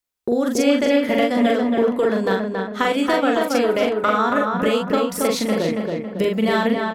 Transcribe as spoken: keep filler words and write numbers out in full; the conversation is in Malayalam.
ഊർജേതര ഘടകങ്ങളും ഉൾക്കൊള്ളുന്ന ഹരിത വളർച്ചയുടെ ആറ് ബ്രേക്ക് ഔട്ട് സെഷനുകൾ വെബിനാറിൽ